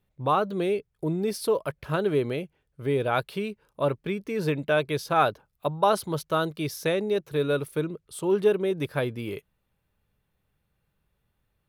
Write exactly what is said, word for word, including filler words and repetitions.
बाद में उन्नीस सौ अट्ठानवे में, वे राखी और प्रीति ज़िंटा के साथ अब्बास मस्तान की सैन्य थ्रिलर फ़िल्म सोल्जर में दिखाई दिए।